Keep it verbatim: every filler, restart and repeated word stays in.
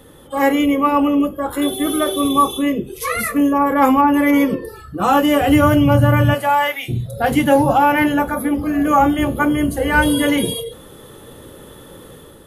tahrin imamul muttaqin qiblatul muqin. Bismillahirrahmanirrahim. نادي علي مزر العجائب تجده آنا لك في كل هم قم سيانجلي.